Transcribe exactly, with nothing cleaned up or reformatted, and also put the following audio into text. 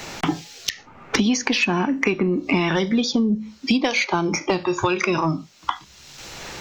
Dies geschah gegen erheblichen Widerstand der Bevölkerung.